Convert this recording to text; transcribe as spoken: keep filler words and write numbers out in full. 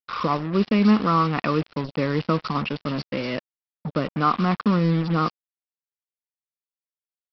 probably saying that wrong. I always feel very self-conscious when I say it. But not macaroons, not